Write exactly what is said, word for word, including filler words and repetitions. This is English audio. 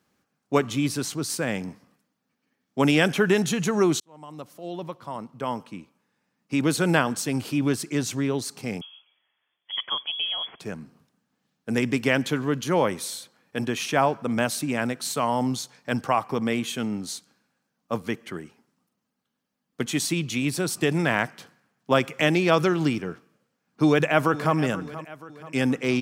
what Jesus was saying. When he entered into Jerusalem on the foal of a donkey, he was announcing he was Israel's king. Him. And they began to rejoice and to shout the messianic psalms and proclamations of victory. But you see, Jesus didn't act like any other leader who had ever come in in a